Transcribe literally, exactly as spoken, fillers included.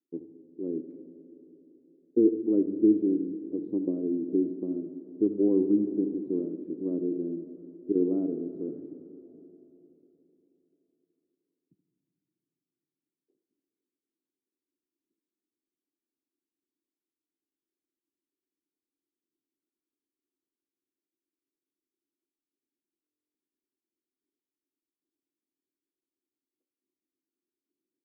like like vision of somebody based on their more recent interaction rather than their latter interaction.